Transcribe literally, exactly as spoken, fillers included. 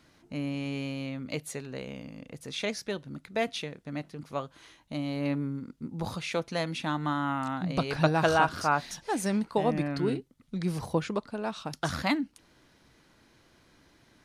אצל, אצל שייקספיר במקבט, שבאמת הם כבר בוחשות להם שם בקלחת. זה מקור הביטוי, לבחוש בקלחת. אכן.